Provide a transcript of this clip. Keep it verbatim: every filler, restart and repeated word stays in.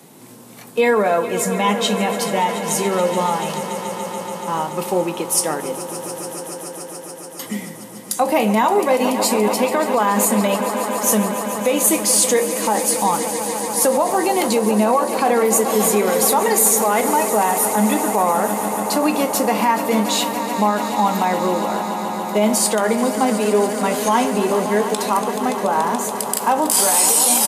arrow is matching up to that zero line uh, before we get started. Okay, now we're ready to take our glass and make some basic strip cuts on it. So what we're going to do, we know our cutter is at the zero, so I'm going to slide my glass under the bar till we get to the half inch mark on my ruler. Then starting with my beetle, my flying beetle here at the top of my glass, I will drag it down.